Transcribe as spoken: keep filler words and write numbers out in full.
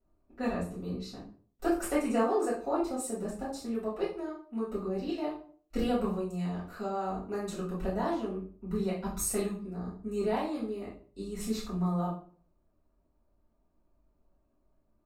Гораздо меньше. Тут, кстати, диалог закончился достаточно любопытно. Мы поговорили. Требования к менеджеру по продажам были абсолютно нереальными и слишком мало